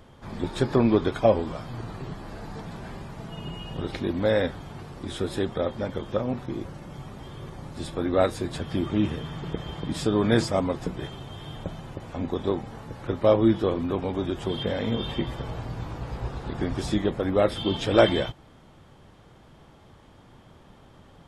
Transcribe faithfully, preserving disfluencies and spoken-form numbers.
जो चित्र उनको दिखा होगा, और इसलिए मैं ईश्वर से प्रार्थना करता हूं कि जिस परिवार से क्षति हुई है, ईश्वर उन्हें सामर्थ्य दे। हमको तो कृपा हुई तो हम लोगों को जो चोटें आई वो ठीक है, लेकिन किसी के परिवार से कोई चला गया